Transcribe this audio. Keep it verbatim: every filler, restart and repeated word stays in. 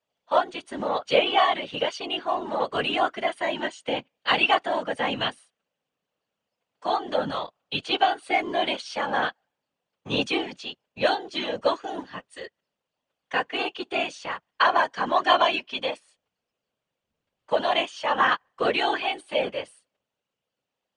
本日も ジェイアール 東日本をご利用くださいましてありがとうございます。今度のいちばん線の列車はにじゅうじよんじゅうごふん発各駅停車安房鴨川行きです。この列車はご両編成です。